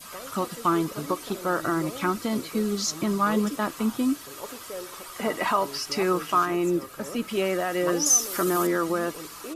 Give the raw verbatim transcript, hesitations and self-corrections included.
difficult to find a bookkeeper or an accountant who's in line with that thinking? It helps to find a C P A that is familiar with